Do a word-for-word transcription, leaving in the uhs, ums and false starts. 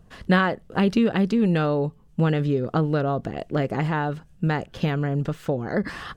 Not, I do, I do know one of you a little bit. Like I have met Cameron before.